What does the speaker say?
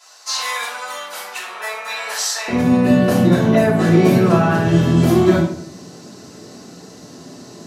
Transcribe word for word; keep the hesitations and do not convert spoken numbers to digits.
Your every line.